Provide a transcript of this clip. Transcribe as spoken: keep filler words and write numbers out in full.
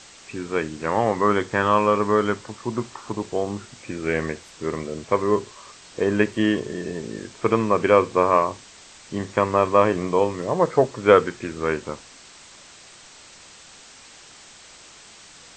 pizza yiyeceğim ama böyle kenarları böyle pufuduk pufuduk olmuş bir pizza yemek istiyorum dedim. Tabii o eldeki fırınla biraz daha imkanlar dahilinde olmuyor ama çok güzel bir pizzaydı.